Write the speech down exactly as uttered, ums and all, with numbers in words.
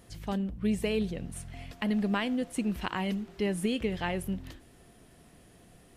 von Resalience, einem gemeinnützigen Verein, der Segelreisen